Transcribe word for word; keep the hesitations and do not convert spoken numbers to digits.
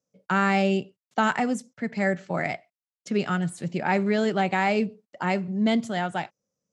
I thought I was prepared for it, to be honest with you. I really like, I, I mentally, I was like,